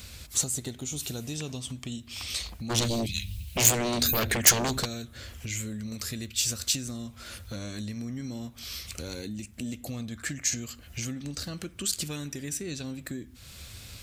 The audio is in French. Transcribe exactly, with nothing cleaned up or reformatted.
Ça, c'est quelque chose qu'elle a déjà dans son pays. Moi, j'ai envie. Je veux lui montrer la culture locale, je veux lui montrer les petits artisans, euh, les monuments, euh, les, les coins de culture. Je veux lui montrer un peu tout ce qui va l'intéresser et j'ai envie que